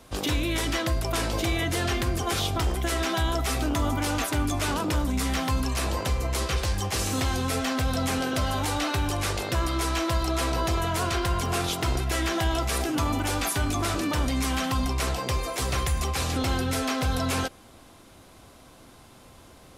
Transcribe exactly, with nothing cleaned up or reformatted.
Ķieģeli par ķieģelim, ar špatelāstu nobraucam pa maliņām. La la la la la la, la la la la la, ar špatelāstu nobraucam pa maliņām. La la la la.